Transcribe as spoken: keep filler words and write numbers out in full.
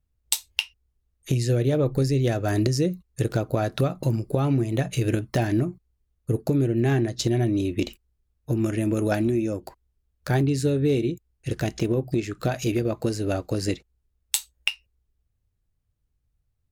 Eizooba ry'abakozi eryabandize rikakwatwa omu kwa mwenda ebiro bitaano rukumi runaana kinaana n'ibiri omu rurembo rwa New York, kandi eizooba eri rikateebwaho kwijuka ebi abakozi bakozire.